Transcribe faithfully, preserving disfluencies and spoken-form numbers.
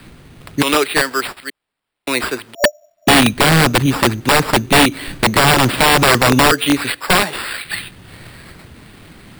You'll note here in verse three, he says, "Blessed be God," but he says, "Blessed be the God and Father of our Lord Jesus Christ."